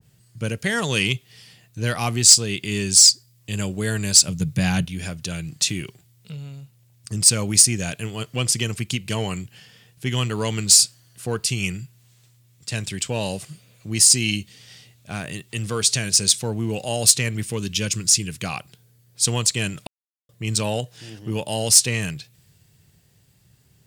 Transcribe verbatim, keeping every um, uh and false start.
But apparently, there obviously is an awareness of the bad you have done too. Mm-hmm. And so we see that. And w- once again, if we keep going, if we go into Romans fourteen, ten through twelve, we see uh, in, in verse ten, it says, "For we will all stand before the judgment seat of God." So once again, all means all. Mm-hmm. We will all stand.